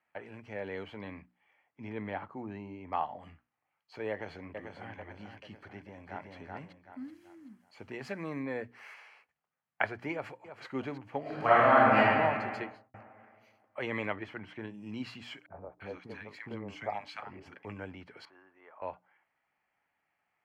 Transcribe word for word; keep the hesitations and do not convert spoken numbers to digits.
Ellen kan jeg lave sådan en, en lille mærke ud i, i maven. Så jeg kan sådan, jeg kan sådan, lad mig lige kigge på det der en gang til, ikke? Mm. Så det er sådan en, øh, altså det at få skuddet på punktet, bringer en til tekst. Og jeg mener, hvis man skal lige sige, altså, altså, så er det ikke sådan, at man synger en sang, så underligt og og